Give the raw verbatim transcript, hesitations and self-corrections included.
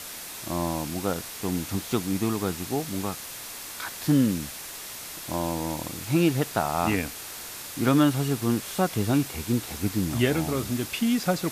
어, 뭔가 좀 정치적 의도를 가지고 뭔가 같은 어, 행위를 했다. 예. 이러면 사실 그건 수사 대상이 되긴 되거든요. 예를 들어서 이제 피의 사실